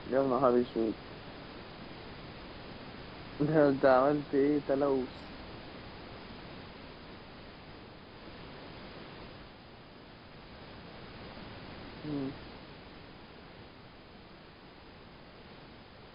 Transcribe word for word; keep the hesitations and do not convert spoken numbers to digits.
يا نهار اسود. ده انت عملت ايه تلوث؟ مم.